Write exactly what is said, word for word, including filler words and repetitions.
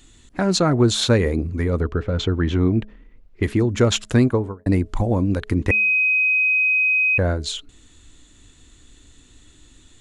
"As I was saying," the other professor resumed, "if you'll just think over any poem that contains as